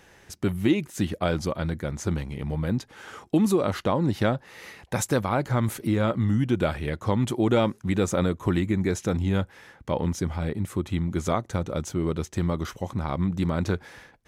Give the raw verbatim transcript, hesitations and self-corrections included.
Es bewegt sich also eine ganze Menge im Moment. Umso erstaunlicher, dass der Wahlkampf eher müde daherkommt oder, wie das eine Kollegin gestern hier bei uns im H R-Info-Team gesagt hat, als wir über das Thema gesprochen haben, die meinte,